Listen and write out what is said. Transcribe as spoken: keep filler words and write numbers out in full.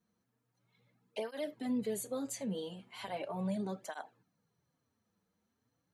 It would have been visible to me had I only looked up.